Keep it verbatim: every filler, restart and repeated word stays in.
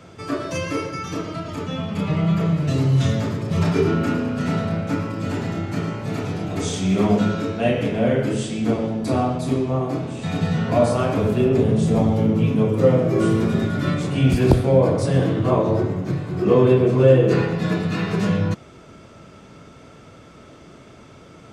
She don't make me nervous, she don't talk too much. All I can do is she don't need no crutch. She keeps this four ten all loaded with lead.